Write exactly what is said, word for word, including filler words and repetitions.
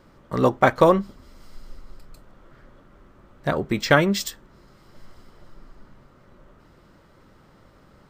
I'll log back on. That will be changed.